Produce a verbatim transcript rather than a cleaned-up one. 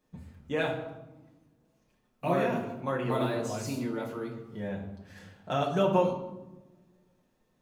Yeah. Oh, Marty, yeah. Marty, Marty Elias, Elias, senior referee. Yeah. Uh, no, but